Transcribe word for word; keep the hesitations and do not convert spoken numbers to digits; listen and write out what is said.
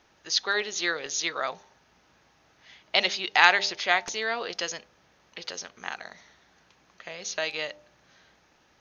the square root of zero is zero. And if you add or subtract zero, it doesn't it doesn't matter. Okay, so I get